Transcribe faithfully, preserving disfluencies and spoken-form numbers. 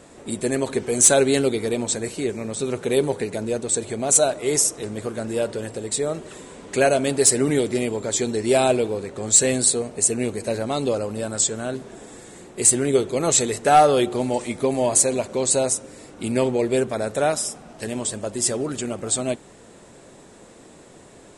y tenemos que pensar bien lo que queremos elegir, ¿no? Nosotros creemos que el candidato Sergio Massa es el mejor candidato en esta elección, claramente es el único que tiene vocación de diálogo, de consenso, es el único que está llamando a la unidad nacional, es el único que conoce el Estado y cómo, y cómo hacer las cosas y no volver para atrás. Tenemos en Patricia Bullrich una persona